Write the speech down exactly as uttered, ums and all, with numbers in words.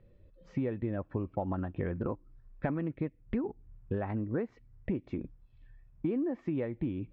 C L ಟಿನ full ಫಾರ್ಮನ್ನು ಕೇಳಿದರು, communicative language teaching. ಇನ್ C L T